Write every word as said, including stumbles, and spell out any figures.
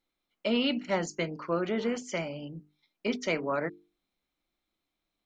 Abe has been quoted as saying, It's a water